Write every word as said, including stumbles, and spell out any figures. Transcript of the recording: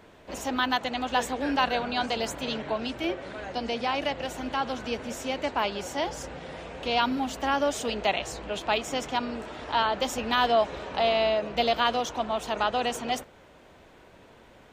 Esta semana tenemos la segunda reunión del Steering Committee, donde ya hay representados diecisiete países que han mostrado su interés. Los países que han uh, designado eh, delegados como observadores en este